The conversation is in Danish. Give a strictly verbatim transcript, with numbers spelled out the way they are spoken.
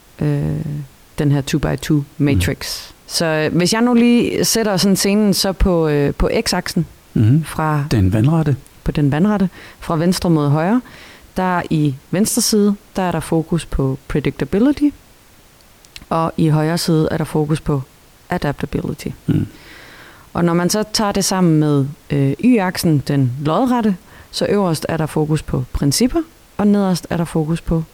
øh, den her two by two matrix. Mm. Så hvis jeg nu lige sætter sådan scenen så på, øh, på x-aksen, mm. fra den vandrette. På den vandrette, fra venstre mod højre, der i venstre side, der er der fokus på predictability, og i højre side er der fokus på adaptability. Mm. Og når man så tager det sammen med øh, y-aksen, den lodrette, så øverst er der fokus på principper, og nederst er der fokus på